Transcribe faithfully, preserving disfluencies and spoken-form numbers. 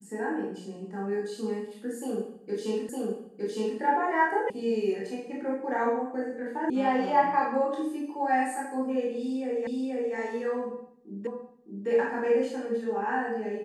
Financeiramente, né, então eu tinha que, tipo assim, eu tinha que assim, eu tinha que trabalhar também, que eu tinha que procurar alguma coisa pra fazer. E aí Uhum. acabou que ficou essa correria, e aí e aí eu do de acabei deixando de lado, e aí